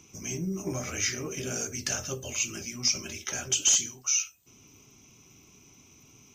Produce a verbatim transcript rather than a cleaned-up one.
En aquell moment, la regió era habitada pels nadius americans sioux.